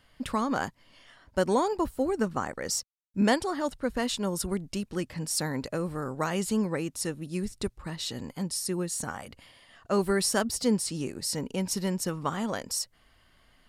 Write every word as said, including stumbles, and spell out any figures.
trauma. But long before the virus, mental health professionals were deeply concerned over rising rates of youth depression and suicide, over substance use and incidents of violence.